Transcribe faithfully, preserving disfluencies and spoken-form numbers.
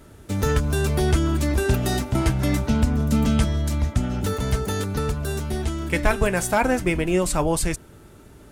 ¿Qué tal? Buenas tardes, bienvenidos a Voces